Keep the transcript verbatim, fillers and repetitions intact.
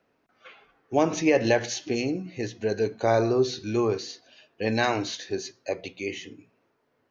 Once he had left Spain, his brother Carlos Luis renounced his abdication.